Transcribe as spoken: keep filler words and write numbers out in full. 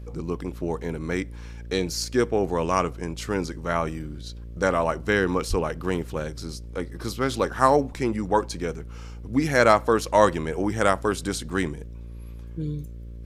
they're looking for in a mate, and skip over a lot of intrinsic values that are like very much so like green flags. Is like, cause especially like, how can you work together? We had our first argument or we had our first disagreement. Mm.